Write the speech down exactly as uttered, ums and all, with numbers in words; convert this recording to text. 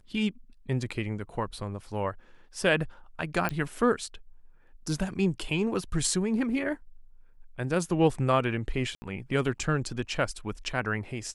He, indicating the corpse on the floor, said, "I got here first. Does that mean Cain was pursuing him here?" And as the wolf nodded impatiently, the other turned to the chest with chattering haste.